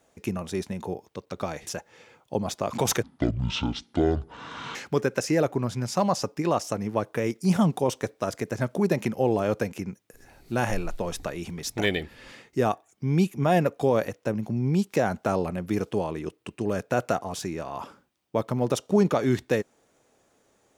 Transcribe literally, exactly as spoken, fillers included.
Sekin on siis niin kuin, totta kai se omasta koskettamisestaan. Mutta että siellä kun on siinä samassa tilassa, niin vaikka ei ihan koskettaisi, että siinä kuitenkin ollaan jotenkin lähellä toista ihmistä. Niin, niin. Ja mi- mä en koe, että niin kuin mikään tällainen virtuaalijuttu tulee tätä asiaa, vaikka me oltaisiin kuinka yhteen